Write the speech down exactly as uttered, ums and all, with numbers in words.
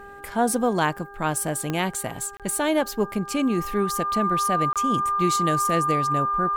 because of a lack of processing access. The signups will continue through September seventeenth. Ducheneaux says there's no purpose